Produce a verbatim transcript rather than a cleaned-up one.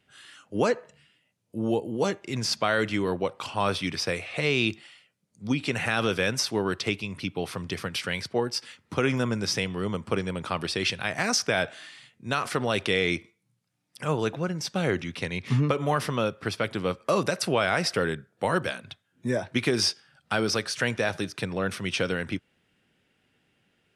What, what, what inspired you or what caused you to say, hey, we can have events where we're taking people from different strength sports, putting them in the same room and putting them in conversation? I ask that not from like a, oh, like what inspired you, Kenny, mm-hmm. but more from a perspective of, oh, that's why I started Barbend. Yeah. Because I was like, strength athletes can learn from each other and people